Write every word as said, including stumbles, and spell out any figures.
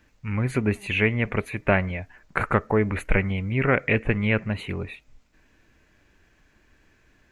Мы за достижение процветания, к какой бы стране мира это ни относилось.